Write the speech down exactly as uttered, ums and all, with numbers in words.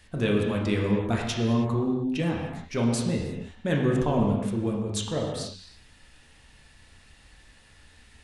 And there was my dear old bachelor uncle Jack, John Smith, Member of Parliament for Wormwood Scrubs.